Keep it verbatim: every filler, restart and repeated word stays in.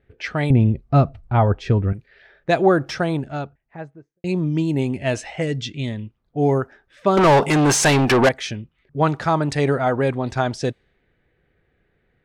training up our children. That word train up has the same meaning as hedge in or funnel in the same direction. One commentator I read one time said,